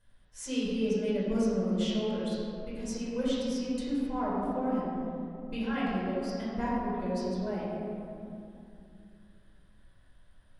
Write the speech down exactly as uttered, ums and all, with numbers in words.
See, he has made a bosom of his shoulders, because he wished to see too far before him. Behind he looks, and backward goes his way.